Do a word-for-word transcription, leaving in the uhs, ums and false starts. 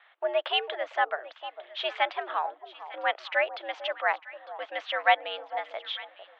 When they came to the suburbs, she sent him home and went straight to Mister Brett with Mister Redmayne's message.